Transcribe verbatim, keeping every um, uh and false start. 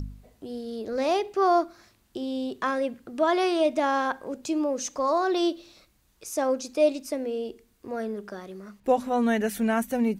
i lepo, i, ali bolje je da učimo u školi sa učiteljicom i mojim drugarima. Pohvalno je da su nastavnici